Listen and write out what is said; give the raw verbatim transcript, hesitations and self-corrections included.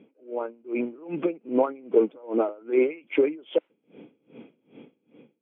cuando irrumpen no han encontrado nada. De hecho, ellos saben